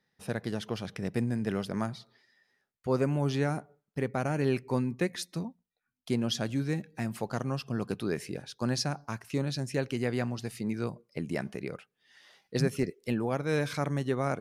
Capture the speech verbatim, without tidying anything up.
hacer aquellas cosas que dependen de los demás, podemos ya preparar el contexto que nos ayude a enfocarnos con lo que tú decías, con esa acción esencial que ya habíamos definido el día anterior. Es decir, en lugar de dejarme llevar